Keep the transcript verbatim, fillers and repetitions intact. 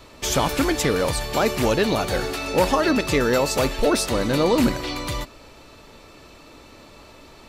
Softer materials like wood and leather, or harder materials like porcelain and aluminum.